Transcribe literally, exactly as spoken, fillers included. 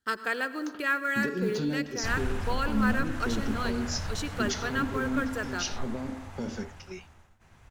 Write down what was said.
हाका लागून त्या वेळार The खेळिल्ल्या internet is खेळांत full of बॉल मारप अशें न्हय unwanted अशी points, which Kalpana cannot be बळकट removed जाता. from each other perfectly.